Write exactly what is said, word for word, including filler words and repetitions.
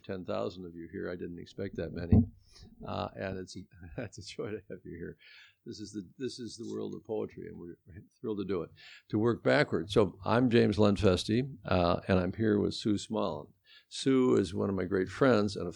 ten thousand of you here. I didn't expect that many, uh, and it's a, it's a joy to have you here. This is the this is the world of poetry, and we're thrilled to do it. To work backwards. So I'm James Lenfesti, uh, and I'm here with Sue Smolin. Sue is one of my great friends and a